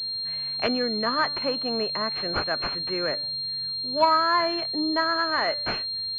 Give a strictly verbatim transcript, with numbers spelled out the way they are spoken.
and you're not taking the action steps to do it. Why not?